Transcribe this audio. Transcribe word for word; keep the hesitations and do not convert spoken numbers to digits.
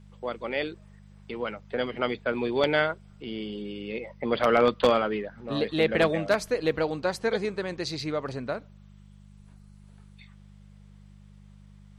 jugar con él. Y bueno, tenemos una amistad muy buena y hemos hablado toda la vida, ¿no? ¿Le, ¿le preguntaste le preguntaste recientemente si se iba a presentar?